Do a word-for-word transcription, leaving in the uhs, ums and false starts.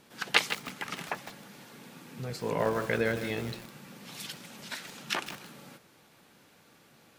Nice little artwork right there at the end.